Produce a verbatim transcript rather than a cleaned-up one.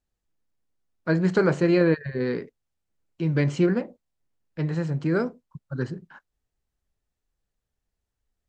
¿Has visto la serie de Invencible en ese sentido?